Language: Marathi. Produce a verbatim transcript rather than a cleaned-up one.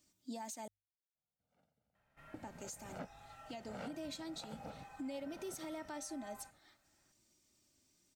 या साली पाकिस्तान या दोन्ही देशांची निर्मिती झाल्यापासूनच